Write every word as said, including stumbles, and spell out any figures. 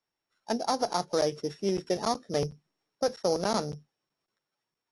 and other apparatus used in alchemy, but saw none.